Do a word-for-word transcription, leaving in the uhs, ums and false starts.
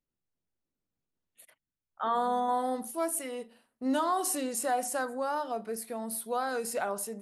En fois, c'est non, c'est c'est à savoir parce qu'en soi, euh, c'est alors c'est